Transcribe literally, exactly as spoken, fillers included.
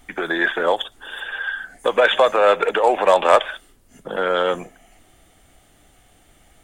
in de eerste helft. Waarbij Sparta de overhand had. Uh,